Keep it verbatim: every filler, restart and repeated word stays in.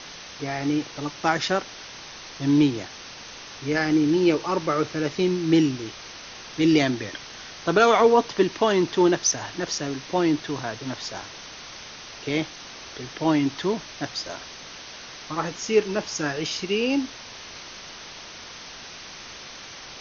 يعني ثلاثة عشر من مية، يعني مية وأربعة وثلاثين ملي ملي أمبير. طب لو عوضت بالبوينت تو نفسها نفسها بالبوينت تو هذه نفسها، اوكي بالبوينت تو نفسها، فراح تصير نفسها عشرين